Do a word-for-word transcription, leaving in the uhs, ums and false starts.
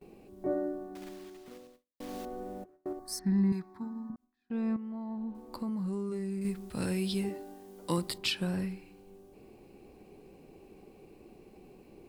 Сліпучим оком глипає от чай.